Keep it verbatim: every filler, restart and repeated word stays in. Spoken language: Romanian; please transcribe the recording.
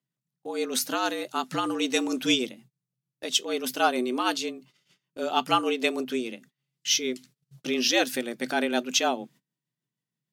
o ilustrare a planului de mântuire. Deci o ilustrare în imagini a planului de mântuire. Și prin jertfele pe care le aduceau